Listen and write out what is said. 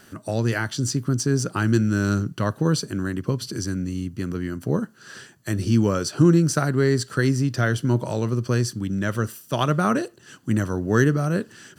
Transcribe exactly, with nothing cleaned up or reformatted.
all the action sequences. I'm in the Dark Horse and Randy Pobst is in the B M W M four. And he was hooning sideways, crazy, tire smoke all over the place. We never thought about it. We never worried about it.